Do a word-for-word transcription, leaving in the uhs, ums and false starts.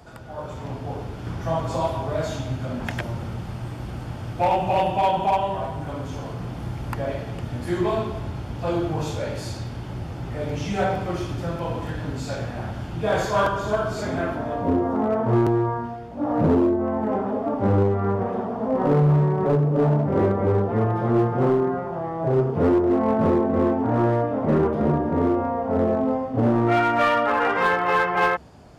That's real important. Trump's off the rest, you can come in stronger. Boom, boom, boom, boom, I can come in stronger. Okay? And tuba, play with more space. Okay? Because you have to push the tempo, particularly in the second half. You guys start, start the second half.